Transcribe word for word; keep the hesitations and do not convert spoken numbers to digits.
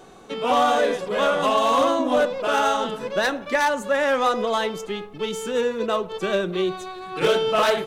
Boys, we're homeward bound. Them gals there on Lime Street we soon hope to meet. Goodbye